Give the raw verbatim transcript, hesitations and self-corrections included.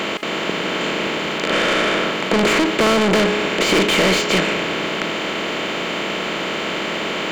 кунг фу панда все части.